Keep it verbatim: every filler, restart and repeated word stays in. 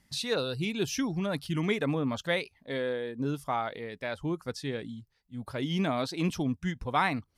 marcherede hele syv hundrede kilometer mod Moskva, øh, nede fra øh, deres hovedkvarter i, i Ukraine, og også indtog en by på vejen.